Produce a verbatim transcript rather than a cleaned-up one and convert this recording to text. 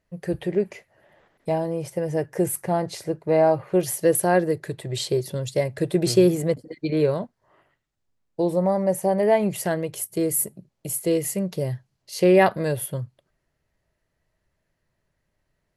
Kötülük, yani işte mesela kıskançlık veya hırs vesaire de kötü bir şey sonuçta. Yani kötü bir Hı şeye hı. hizmet edebiliyor. O zaman mesela neden yükselmek isteyesin, isteyesin ki? Şey yapmıyorsun.